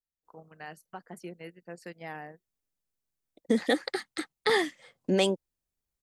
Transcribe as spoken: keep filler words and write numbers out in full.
como unas vacaciones de esas soñadas. Me